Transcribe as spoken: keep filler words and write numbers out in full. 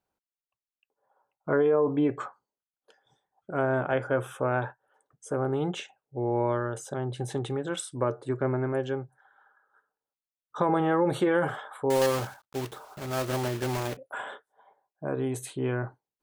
real big. Uh, I have uh, seven inch or seventeen centimeters, but you can imagine how many room here for put another, maybe my wrist here.